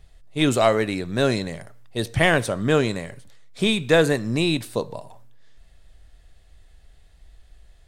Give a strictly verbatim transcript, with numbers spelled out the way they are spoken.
He was already a millionaire. His parents are millionaires. He doesn't need football.